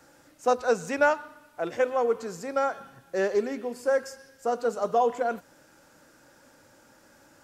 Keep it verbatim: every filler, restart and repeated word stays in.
such as zina, al-hirra, which is zina, uh, illegal sex, such as adultery and